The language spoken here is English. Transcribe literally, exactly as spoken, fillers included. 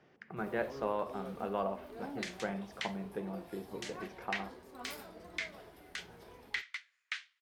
My dad saw um, a lot of like his friends commenting on Facebook that his car